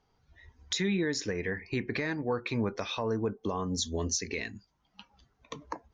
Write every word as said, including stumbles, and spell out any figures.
Two years later, he began working with the Hollywood Blondes once again.